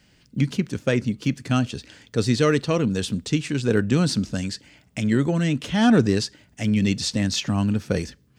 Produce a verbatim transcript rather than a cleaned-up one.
You keep the faith, you keep the conscience, because he's already told him there's some teachers that are doing some things, and you're going to encounter this, and you need to stand strong in the faith.